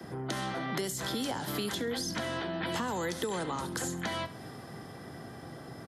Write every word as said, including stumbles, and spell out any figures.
This Kia features power door locks,